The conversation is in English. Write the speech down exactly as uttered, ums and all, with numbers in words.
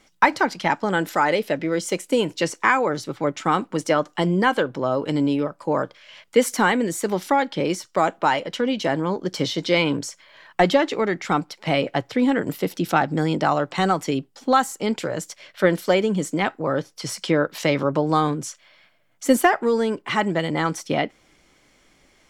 I talked to Kaplan on Friday, February sixteenth, just hours before Trump was dealt another blow in a New York court, this time in the civil fraud case brought by Attorney General Letitia James. A judge ordered Trump to pay a three hundred fifty-five million dollars penalty plus interest for inflating his net worth to secure favorable loans. Since that ruling hadn't been announced yet,